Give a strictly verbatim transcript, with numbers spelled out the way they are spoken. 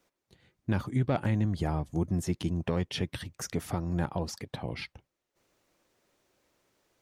Nach über einem Jahr wurden sie gegen deutsche Kriegsgefangene ausgetauscht.